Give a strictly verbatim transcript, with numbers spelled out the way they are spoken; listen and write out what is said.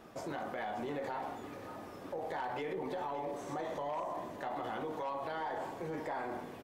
ลักษณะแบบนี้นะครับโอกาสเดียวที่ผมจะเอาไม้กอล์ฟกลับมาหาลูกกอล์ฟได้ก็คือการ